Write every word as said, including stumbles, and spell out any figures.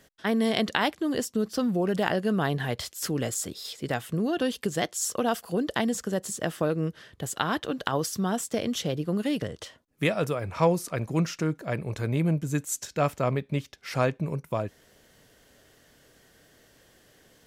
Eine Enteignung ist nur zum Wohle der Allgemeinheit zulässig. Sie darf nur durch Gesetz oder aufgrund eines Gesetzes erfolgen, das Art und Ausmaß der Entschädigung regelt. Wer also ein Haus, ein Grundstück, ein Unternehmen besitzt, darf damit nicht schalten und walten.